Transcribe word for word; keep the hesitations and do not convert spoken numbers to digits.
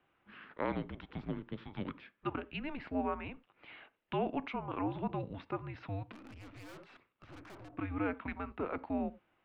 Áno, budú to znovu posudzovať. Dobre, inými slovami, to, o čom rozhodol ústavný súd, je viac z Juraja Klimenta ako